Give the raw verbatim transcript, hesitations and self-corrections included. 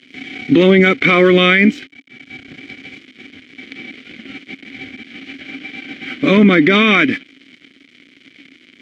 Blowing up power lines. Oh my God!